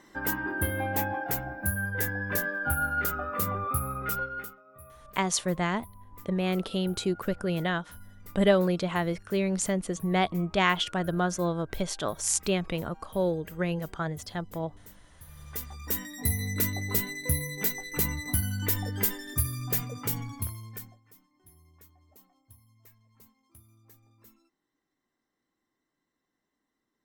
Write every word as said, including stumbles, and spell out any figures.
As for that, the man came to quickly enough, but only to have his clearing senses met and dashed by the muzzle of a pistol, stamping a cold ring upon his temple.